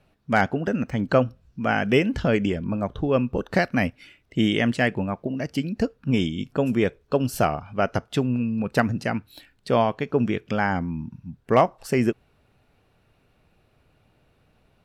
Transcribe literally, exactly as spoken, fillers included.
và cũng rất là thành công. Và đến thời điểm mà Ngọc thu âm podcast này thì em trai của Ngọc cũng đã chính thức nghỉ công việc công sở và tập trung một trăm phần trăm cho cái công việc làm blog xây dựng.